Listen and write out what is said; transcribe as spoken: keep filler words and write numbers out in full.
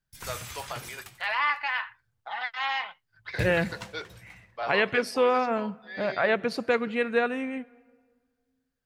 da tua família. Caraca! Ah! É. Aí a pessoa. É, aí a pessoa pega o dinheiro dela e